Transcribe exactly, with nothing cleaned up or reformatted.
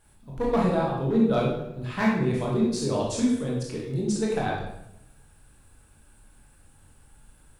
I put my head out of the window and hang me if I didn't see our two friends getting into the cab.